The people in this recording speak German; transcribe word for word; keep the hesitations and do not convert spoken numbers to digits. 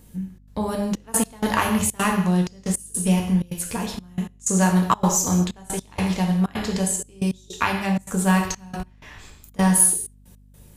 Und was ich damit eigentlich sagen wollte, das werten wir jetzt gleich mal zusammen aus. Und was ich eigentlich damit meinte, dass ich eingangs gesagt habe, dass